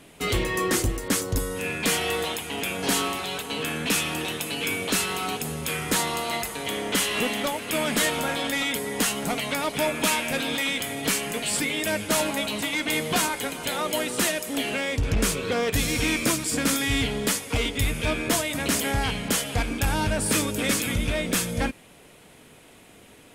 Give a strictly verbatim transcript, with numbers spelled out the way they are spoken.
คุณนกก็เห็นมันลีข้างหน้าผมว่าทะเลนุ่มสีน่าโดนอีกทีวีบ้าข้างหน้ามวยเสียผู้ใครก็ดีที่พุ่งสลีไอ้ดีทำมวยนังนากันนาสู้เทวี